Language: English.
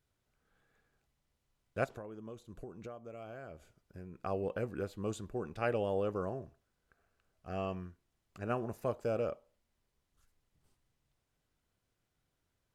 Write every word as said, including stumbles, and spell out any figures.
That's probably the most important job that I have. And I will ever, that's the most important title I'll ever own. Um, and I don't want to fuck that up.